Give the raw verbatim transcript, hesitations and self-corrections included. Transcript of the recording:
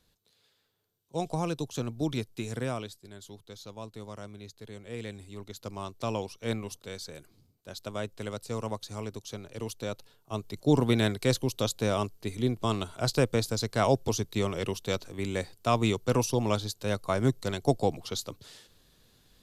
Onko hallituksen budjetti realistinen suhteessa valtiovarainministeriön eilen julkistamaan talousennusteeseen? Tästä väittelevät seuraavaksi hallituksen edustajat Antti Kurvinen keskustasta ja Antti Lindtman S D P:stä sekä opposition edustajat Ville Tavio perussuomalaisista ja Kai Mykkänen kokoomuksesta.